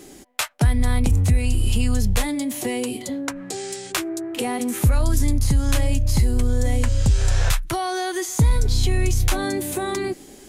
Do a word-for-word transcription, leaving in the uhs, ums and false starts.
By ninety-three, he was bending fate, getting frozen too late, too late. Ball of the century spun from